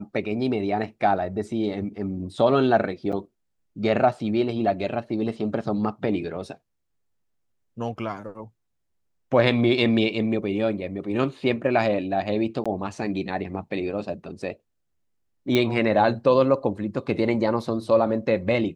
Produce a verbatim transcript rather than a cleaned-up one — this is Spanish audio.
pequeña y mediana escala, es decir, en, en, solo en la región, guerras civiles, y las guerras civiles siempre son más peligrosas. No, claro. Pues en mi, en mi, en mi opinión, ya en mi opinión siempre las he, las he visto como más sanguinarias, más peligrosas, entonces, y en general todos los conflictos que tienen ya no son solamente bélicos,